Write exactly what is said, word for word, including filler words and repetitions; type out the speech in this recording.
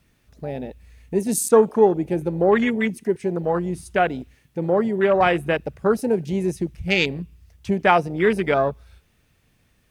planet. This is so cool because the more you read Scripture and the more you study, the more you realize that the person of Jesus who came two thousand years ago